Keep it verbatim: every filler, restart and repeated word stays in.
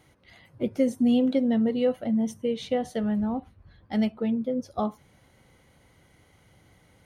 It is named in memory of Anastasia Semenoff, an acquaintance of